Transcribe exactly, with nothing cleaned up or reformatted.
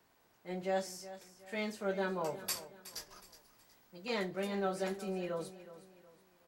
and just transfer them over. Again, bringing those empty needles